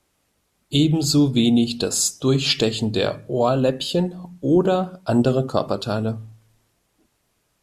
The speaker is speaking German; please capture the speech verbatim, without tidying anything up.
Ebenso wenig das Durchstechen der Ohrläppchen oder andere Körperteile.